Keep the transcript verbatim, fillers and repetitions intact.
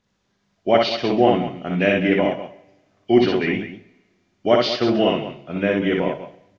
Watch till one and then give up. Ujjally, watch till one and then give up.